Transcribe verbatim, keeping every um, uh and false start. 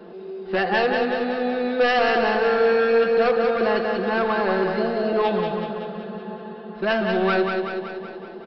فأما من ثقلت موازينه فهو